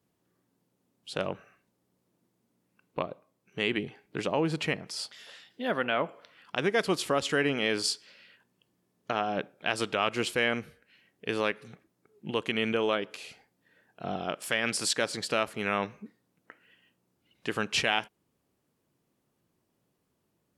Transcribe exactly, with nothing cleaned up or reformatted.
So, but maybe. There's always a chance. You never know. I think that's what's frustrating is, uh, as a Dodgers fan, is like looking into like uh, fans discussing stuff, you know, different chat.